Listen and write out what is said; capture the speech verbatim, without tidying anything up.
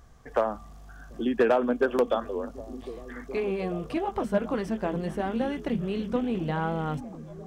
está literalmente flotando, ¿verdad? Eh, ¿Qué va a pasar con esa carne? Se habla de tres mil toneladas.